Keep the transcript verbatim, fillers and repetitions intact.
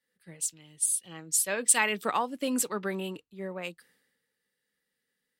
Christmas, and I'm so excited for all the things that we're bringing your way.